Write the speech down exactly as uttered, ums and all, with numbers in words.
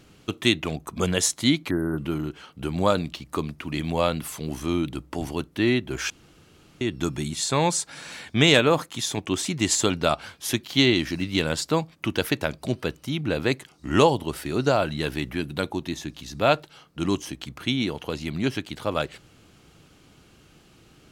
Côté donc monastique, heu, de de moines qui, comme tous les moines, font vœu de pauvreté, de ch et d'obéissance, mais alors qui sont aussi des soldats. Ce qui est, je l'ai dit à l'instant, tout à fait incompatible avec l'ordre féodal. Il y avait du d'un côté ceux qui se battent, de l'autre ceux qui prient et en troisième lieu ceux qui travaillent.